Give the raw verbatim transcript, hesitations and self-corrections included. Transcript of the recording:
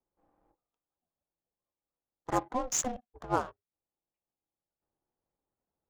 Рапунцель два.